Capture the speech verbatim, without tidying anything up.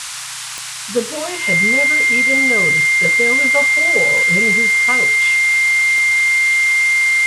The boy had never even noticed that there was a hole in his couch.